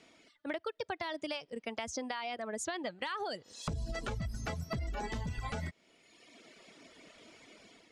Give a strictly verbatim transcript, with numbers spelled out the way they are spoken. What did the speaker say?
നമ്മുടെ കുട്ടിപ്പട്ടാളത്തിലെ ഒരു കണ്ടസ്റ്റന്റ് ആയ നമ്മുടെ സ്വന്തം രാഹുൽ.